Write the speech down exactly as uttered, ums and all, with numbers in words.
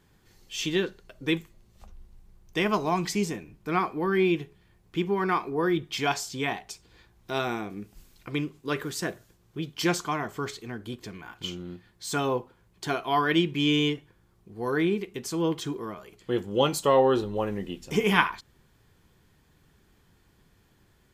She did. They they have a long season. They're not worried. People are not worried just yet. Um, I mean, like we said, we just got our first Inner Geekdom match. Mm. So to already be worried, it's a little too early. We have one Star Wars and one Inner Geekdom. Yeah.